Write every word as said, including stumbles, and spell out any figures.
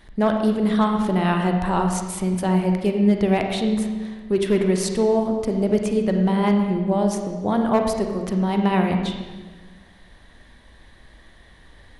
Not even half an hour had passed since I had given the directions which would restore to liberty the man who was the one obstacle to my marriage.